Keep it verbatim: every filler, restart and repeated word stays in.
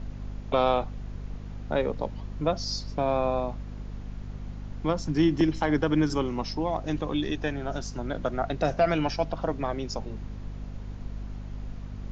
ف ايوه طبعا. بس ف بس دي دي الحاجه، ده بالنسبه للمشروع. انت قول لي ايه تاني ناقصنا نقدر نع... انت هتعمل مشروع تخرج مع مين صحيح؟